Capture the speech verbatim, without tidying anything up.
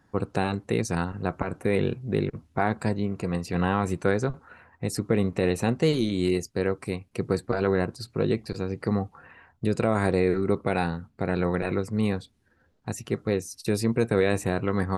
importante, o sea, la parte del, del packaging que mencionabas y todo eso es súper interesante y espero que, que pues pueda lograr tus proyectos, así como yo trabajaré duro para, para lograr los míos. Así que pues yo siempre te voy a desear lo mejor.